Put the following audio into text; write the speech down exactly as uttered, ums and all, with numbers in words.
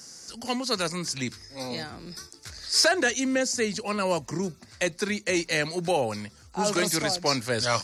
Most doesn't sleep. Oh. Yeah. Send an e-message on our group at three a.m. Ubone. Who's I'll going respond. to respond first? Yeah.